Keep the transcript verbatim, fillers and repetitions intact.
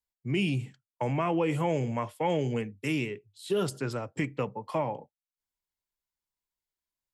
Me, on my way home, my phone went dead just as I picked up a call.